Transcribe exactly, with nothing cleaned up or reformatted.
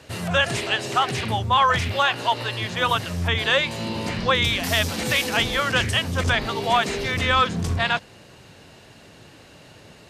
This is Constable Maurice Black of the New Zealand P D. We have sent a unit into Back of the Wire Studios and a